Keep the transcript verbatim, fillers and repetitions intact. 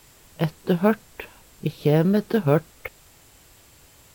Etter hørt. Vi kjem etter hørt.